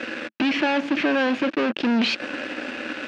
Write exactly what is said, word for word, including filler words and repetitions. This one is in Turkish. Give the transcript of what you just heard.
Bir felsefe felsefe kimmiş.